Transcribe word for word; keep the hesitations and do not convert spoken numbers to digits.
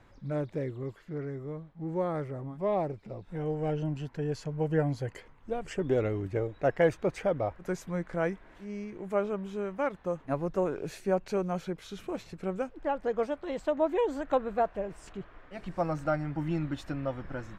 na tego, którego uważam. Warto. Ja uważam, że to jest obowiązek. Zawsze biorę udział. Taka jest potrzeba. To jest mój kraj i uważam, że warto. A bo to świadczy o naszej przyszłości, prawda? Dlatego, że to jest obowiązek obywatelski. Jaki Pana zdaniem powinien być ten nowy prezydent?